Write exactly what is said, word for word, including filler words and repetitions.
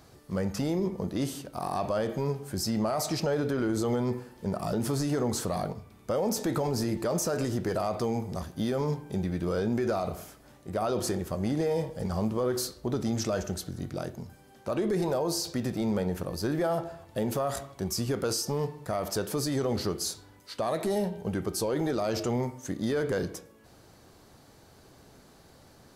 Mein Team und ich erarbeiten für Sie maßgeschneiderte Lösungen in allen Versicherungsfragen. Bei uns bekommen Sie ganzheitliche Beratung nach Ihrem individuellen Bedarf, egal ob Sie eine Familie, einen Handwerks- oder Dienstleistungsbetrieb leiten. Darüber hinaus bietet Ihnen meine Frau Silvia einfach den sicher besten Kfz-Versicherungsschutz. Starke und überzeugende Leistungen für Ihr Geld.